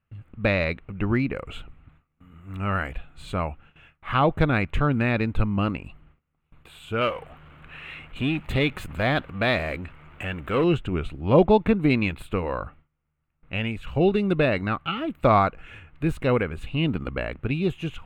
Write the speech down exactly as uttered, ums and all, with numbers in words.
bag of Doritos. All right, so how can I turn that into money? So he takes that bag and goes to his local convenience store, and he's holding the bag. Now, I thought this guy would have his hand in the bag, but he is just